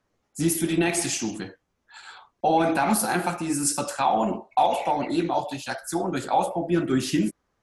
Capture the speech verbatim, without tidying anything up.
siehst du die nächste Stufe. Und da musst du einfach dieses Vertrauen aufbauen, eben auch durch Aktion, durch Ausprobieren, durch Hinfallen.